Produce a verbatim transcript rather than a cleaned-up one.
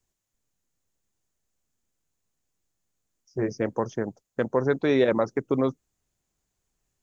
Sí, cien por ciento, cien por ciento y además que tú no,